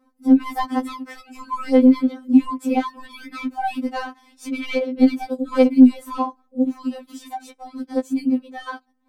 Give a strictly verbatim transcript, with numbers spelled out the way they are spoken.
전면에서 가장 큰 규모로 열리는 뉴욕 지하 콜리날 퍼레이드가 십일 일 맨해튼 오브웨 벤유에서 오후 열두 시 삼십 분부터 진행됩니다.